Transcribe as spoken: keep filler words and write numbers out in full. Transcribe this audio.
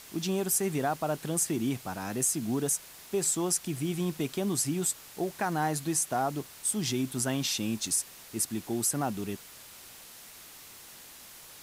O dinheiro servirá para transferir para áreas seguras pessoas que vivem em pequenos rios ou canais do estado sujeitos a enchentes, explicou o senador.